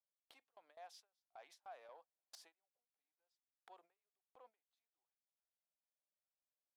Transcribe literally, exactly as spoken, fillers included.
que promessas a Israel seriam cumpridas por meio do prometido reino.